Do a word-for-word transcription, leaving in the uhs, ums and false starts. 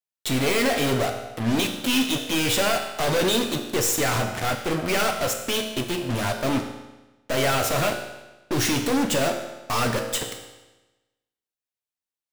चिरेण एव निक्की इत्येषा अवनी इत्यस्याः भ्रातृव्या अस्ति इति ज्ञातम्। तया सह उषितुं च आगच्छति।